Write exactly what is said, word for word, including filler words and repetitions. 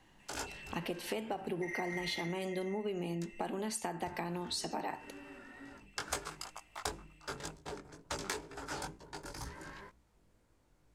Aquest fet va provocar el naixement d'un moviment per un estat de Kano separat.